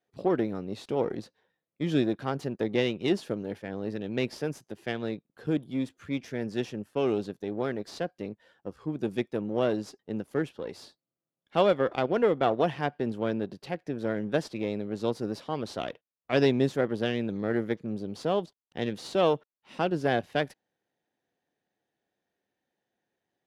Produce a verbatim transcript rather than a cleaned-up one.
reporting on these stories. Usually the content they're getting is from their families, and it makes sense that the family could use pre-transition photos if they weren't accepting of who the victim was in the first place. However, I wonder about what happens when the detectives are investigating the results of this homicide. Are they misrepresenting the murder victims themselves? And if so, how does that affect